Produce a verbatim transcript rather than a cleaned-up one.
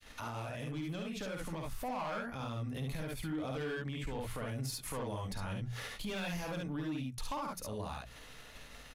Uh, and we've known each other from afar um, and kind of through other mutual friends for a long time. He and I haven't really talked a lot.